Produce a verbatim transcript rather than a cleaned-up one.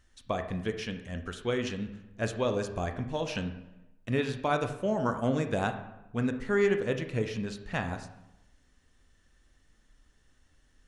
by conviction and persuasion, as well as by compulsion, and it is by the former only that, when the period of education is past,